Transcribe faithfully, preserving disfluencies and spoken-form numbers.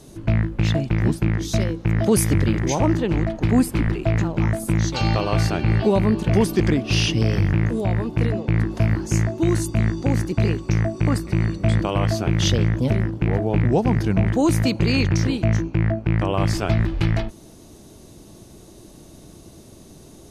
Šeit. Pusti, šeit. Pusti priekš. U ovom trenutku. Pusti priekš. Talas. Šeit. Talasanje. U ovom trenutku. Pusti priekš. Šeit. U ovom trenutku. Talas. Pusti. Pusti priekš. Pusti priekš. Talasanje. Šetnja. U ovom, u ovom trenutku. Pusti priekš. Talasanje.